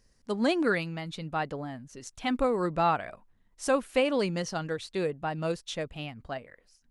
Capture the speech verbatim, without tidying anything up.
The lingering mentioned by Dell'Enz is tempo rubato, so fatally misunderstood by most Chopin players.